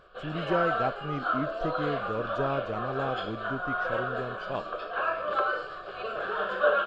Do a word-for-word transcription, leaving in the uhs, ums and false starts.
চুরি যায় গাঁথনির ইট থেকে দরজা, জানালা, বৈদ্যুতিক সরঞ্জাম সব।